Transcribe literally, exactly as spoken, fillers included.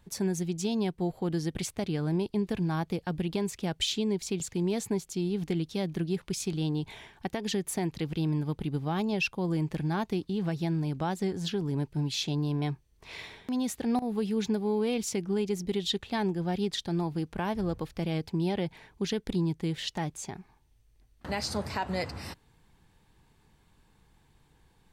на заведения по уходу за престарелыми, интернаты, аборигенские общины в сельской местности и вдалеке от других поселений, а также центры временного пребывания, школы-интернаты и военные базы с жилыми помещениями. Министр Нового Южного Уэльса Глэдис Береджиклян говорит, что новые правила повторяют меры, уже принятые в штате.